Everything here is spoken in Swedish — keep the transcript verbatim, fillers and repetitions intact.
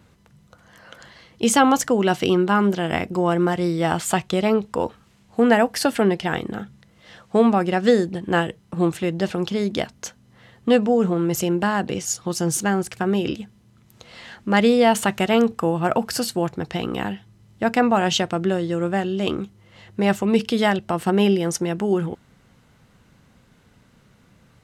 I samma skola för invandrare går Maria Sakirenko. Hon är också från Ukraina. Hon var gravid när hon flydde från kriget. Nu bor hon med sin bebis hos en svensk familj. Maria Sakirenko har också svårt med pengar. Jag kan bara köpa blöjor och välling. Men jag får mycket hjälp av familjen som jag bor hos.